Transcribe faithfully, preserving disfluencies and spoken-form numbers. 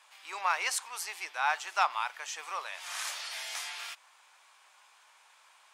e uma exclusividade da marca Chevrolet.